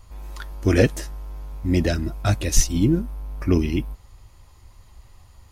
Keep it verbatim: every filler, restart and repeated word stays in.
Paulette, Mesdames A. Cassive, Chloé.